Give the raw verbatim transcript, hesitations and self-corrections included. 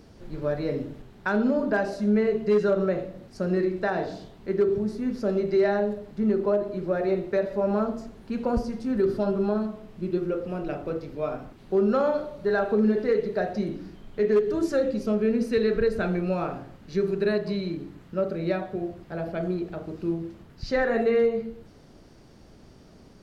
ivoirienne. À nous d'assumer désormais son héritage et de poursuivre son idéal d'une école ivoirienne performante qui constitue le fondement du développement de la Côte d'Ivoire. Au nom de la communauté éducative et de tous ceux qui sont venus célébrer sa mémoire, je voudrais dire notre Yako à la famille Akoto. Cher aîné,